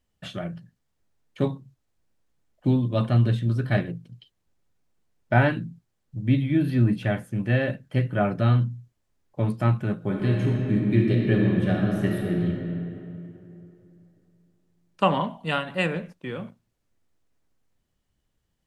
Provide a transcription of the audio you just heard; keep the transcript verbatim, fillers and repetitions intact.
Vardı. Çok cool vatandaşımızı kaybettik. Ben bir yüzyıl içerisinde tekrardan Konstantinopol'de çok büyük bir deprem olacağını size söyleyeyim. Tamam yani evet diyor.